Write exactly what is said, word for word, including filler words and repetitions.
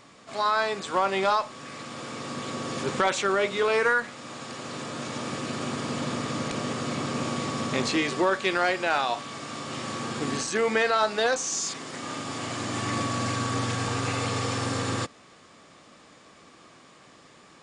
Lines running up the pressure regulator, and she's working right now. If you zoom in on this,